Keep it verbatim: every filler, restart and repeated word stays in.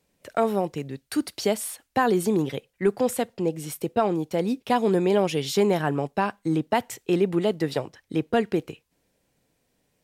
inventé de toutes pièces par les immigrés. Le concept n'existait pas en Italie car on ne mélangeait généralement pas les pâtes et les boulettes de viande, les polpette.